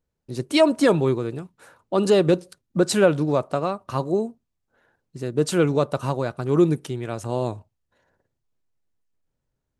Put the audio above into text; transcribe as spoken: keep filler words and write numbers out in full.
이제 띄엄띄엄 모이거든요. 언제 몇, 며칠 날 누구 왔다가 가고, 이제 며칠 날 누구 왔다 가고 약간 요런 느낌이라서,